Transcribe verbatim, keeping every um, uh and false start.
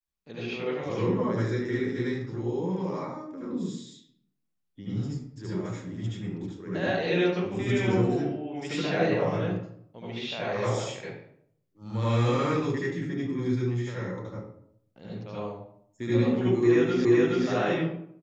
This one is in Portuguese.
Ele entrou na Jogou não, mas ele, ele, ele entrou lá pelos quinze, eu acho, vinte minutos por aí. É, ele entrou Nos porque últimos jogos ele o, o não se Michael, né? né? O Michael, eu acho Nossa, que é. mano, o que é que Felipe Luiz deu no Michael, cara? Então. Se ele Não, e o entrou, eu, Pedro, eu, Pedro eu, saiu.